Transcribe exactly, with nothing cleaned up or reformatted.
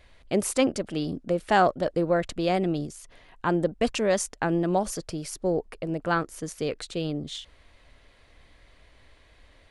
Instinctively, they felt that they were to be enemies, and the bitterest animosity spoke in the glances they exchanged.